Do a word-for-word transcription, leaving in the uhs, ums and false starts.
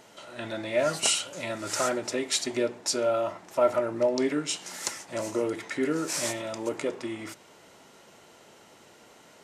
and then the amps and the time it takes to get uh, five hundred milliliters, and we'll go to the computer and look at the